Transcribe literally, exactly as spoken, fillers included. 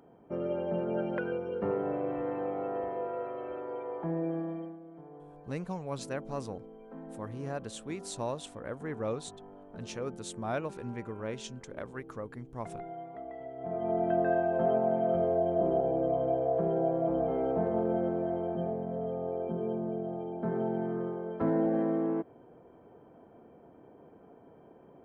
Lincoln was their puzzle, for he had a sweet sauce for every roast and showed the smile of invigoration to every croaking prophet.